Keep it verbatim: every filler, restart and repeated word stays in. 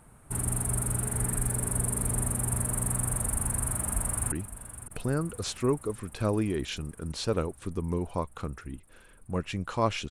planned a stroke of retaliation and set out for the Mohawk country, marching cautiously